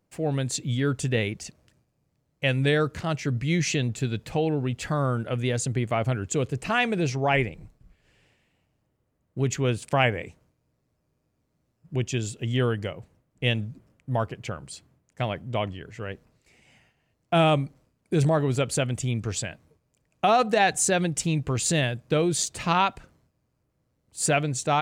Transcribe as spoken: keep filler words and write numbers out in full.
performance year to date and their contribution to the total return of the S and P five hundred. So at the time of this writing, which was Friday, which is a year ago in market terms, kind of like dog years, right? Um, this market was up seventeen percent. Of that seventeen percent, those top seven stocks